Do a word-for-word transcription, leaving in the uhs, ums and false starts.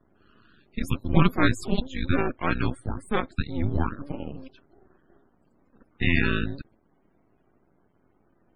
He's like, what if I told you that I know for a fact that you weren't involved? And